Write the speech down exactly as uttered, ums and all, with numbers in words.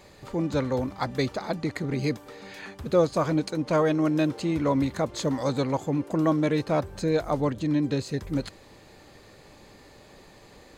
ፉን ዘለውን ዓበይቲ ዓዲ ክብሪ ይህብ ብተወሳኺ ንጥንታውያን ወነንቲ ሎሚ ካብ ትሰምዖ ዘለኹም ኩሎም መሬታት ኣቦርጂንን ደሴት